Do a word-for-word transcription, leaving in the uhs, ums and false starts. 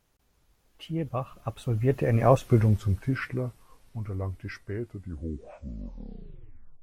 Thierbach absolvierte eine Ausbildung zum Tischler und erlangte später die Hochschule.